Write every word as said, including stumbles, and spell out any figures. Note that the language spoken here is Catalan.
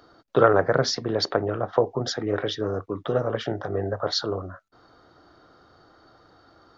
Durant la Guerra Civil espanyola fou conseller regidor de Cultura de l'Ajuntament de Barcelona.